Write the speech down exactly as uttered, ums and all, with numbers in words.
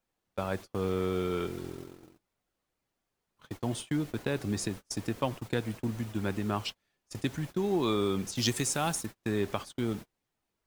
paraître euh, prétentieux peut-être, mais c'est, c'était pas en tout cas du tout le but de ma démarche. C'était plutôt, euh, si j'ai fait ça, c'était parce que